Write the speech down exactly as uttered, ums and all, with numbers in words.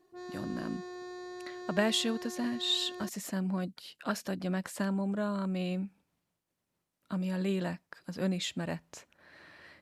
nem. A belső utazás azt hiszem, hogy azt adja meg számomra, ami, ami a lélek, az önismeret